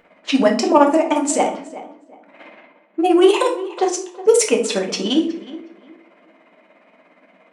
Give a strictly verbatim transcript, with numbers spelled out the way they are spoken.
She went to Martha and said, "May we have just biscuits for tea?"